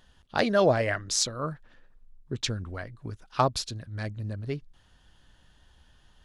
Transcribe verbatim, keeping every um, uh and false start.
"I know I am, sir," returned Wegg with obstinate magnanimity.